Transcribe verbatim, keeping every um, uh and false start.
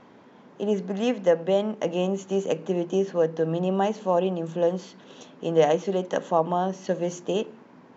IT is believed the ban against these activities were to minimise foreign influence in the isolated former Soviet state